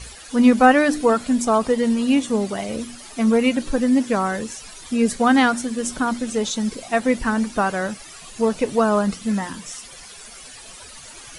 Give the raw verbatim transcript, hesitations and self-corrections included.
When your butter is worked and salted in the usual way, and ready to put in the jars, use one ounce of this composition to every pound of butter. Work it well into the mass.